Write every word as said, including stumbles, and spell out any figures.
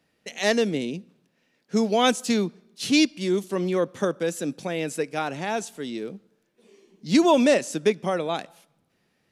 The enemy who wants to keep you from your purpose and plans that God has for you, you will miss a big part of life.